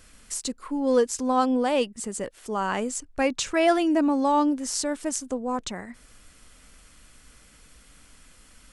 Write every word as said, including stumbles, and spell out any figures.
to cool its long legs as it flies by trailing them along the surface of the water.